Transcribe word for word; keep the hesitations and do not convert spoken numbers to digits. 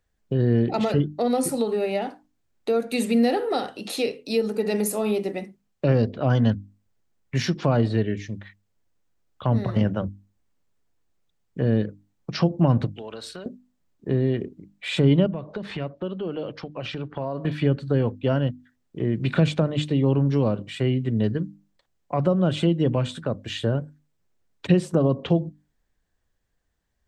Ee, Ama şey o nasıl oluyor ya? dört yüz bin lira mı? iki yıllık ödemesi on yedi bin. evet, aynen. Düşük faiz veriyor çünkü Hmm. kampanyadan. Ee, Çok mantıklı orası. Ee, Şeyine baktım, fiyatları da öyle çok aşırı pahalı bir fiyatı da yok. Yani e, birkaç tane işte yorumcu var. Şeyi dinledim. Adamlar şey diye başlık atmış ya. Tesla ve Tok